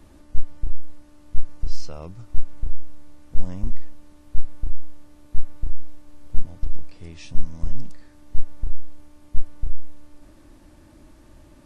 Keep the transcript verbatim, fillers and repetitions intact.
sub link, multiplication link,